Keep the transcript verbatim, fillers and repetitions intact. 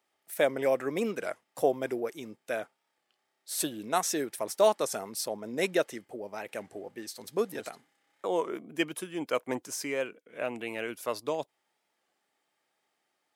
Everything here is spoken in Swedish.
fem miljarder och mindre kommer då inte synas i utfallsdata sen som en negativ påverkan på biståndsbudgeten. Och det betyder ju inte att man inte ser ändringar i utfallsdata